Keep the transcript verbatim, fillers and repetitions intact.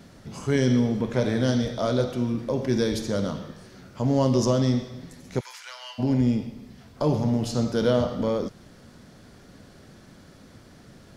خوێن و بەکارهێنانی ئالەت و ئەو پێداویستیانە هەمووان دەزانین کە بە فراوانبوونی ئەو هەموو سەنتەرە بە